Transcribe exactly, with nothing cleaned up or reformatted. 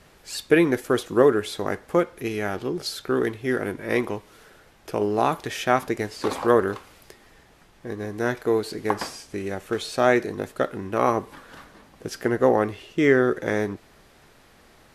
spinning the first rotor. So I put a uh, little screw in here at an angle to lock the shaft against this rotor, and then that goes against the uh, first side, and I've got a knob that's going to go on here, and